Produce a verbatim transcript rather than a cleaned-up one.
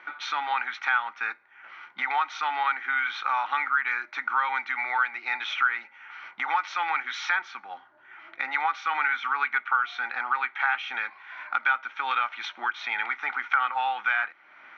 someone who's talented. You want someone who's uh, hungry to, to grow and do more in the industry. You want someone who's sensible. And you want someone who's a really good person and really passionate about the Philadelphia sports scene. And we think we found all of that